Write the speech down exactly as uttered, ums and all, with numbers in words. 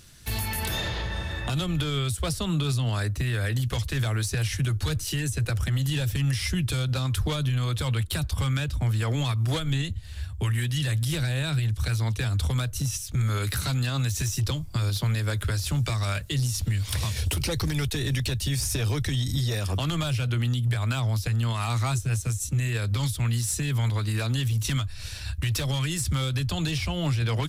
Un homme de soixante-deux ans a été héliporté vers le C H U de Poitiers. Cet après-midi, il a fait une chute d'un toit d'une hauteur de quatre mètres environ à Boismé, au lieu-dit La Guiraire. Il présentait un traumatisme crânien nécessitant son évacuation par Héli-SMUR. Toute la communauté éducative s'est recueillie hier. En hommage à Dominique Bernard, enseignant à Arras, assassiné dans son lycée vendredi dernier, victime du terrorisme. Des temps d'échange et de